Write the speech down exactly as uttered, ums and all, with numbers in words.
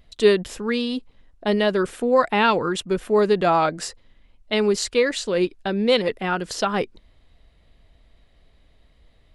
stood three, another four hours before the dogs, and was scarcely a minute out of sight.